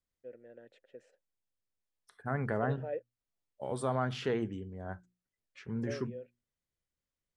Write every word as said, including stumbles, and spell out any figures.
Diyorum yani açıkçası. Kanka Senin ben hay o zaman şey diyeyim ya. Şimdi ne şu diyor?